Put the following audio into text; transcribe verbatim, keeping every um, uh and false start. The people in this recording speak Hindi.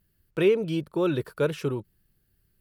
प्रेम गीत को लिखकर शुरू